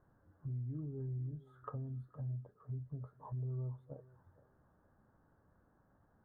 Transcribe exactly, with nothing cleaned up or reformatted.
View reviews, comments and ratings on their website.